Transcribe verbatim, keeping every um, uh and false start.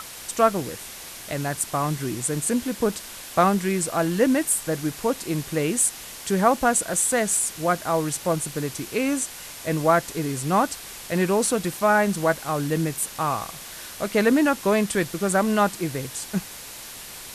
struggle with, and that's boundaries. And simply put, boundaries are limits that we put in place to help us assess what our responsibility is and what it is not, and it also defines what our limits are. Okay, let me not go into it because I'm not Yvette.